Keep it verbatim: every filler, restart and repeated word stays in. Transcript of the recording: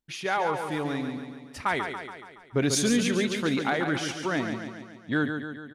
shower feeling tired. But as soon as you reach for the Irish Spring, you're